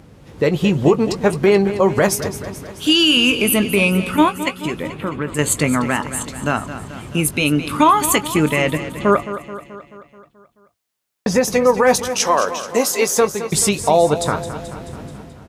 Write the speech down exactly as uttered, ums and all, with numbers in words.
Then he wouldn't have been arrested. He isn't being prosecuted for resisting arrest, though. He's being prosecuted for resisting arrest charge. This is something we see all the time.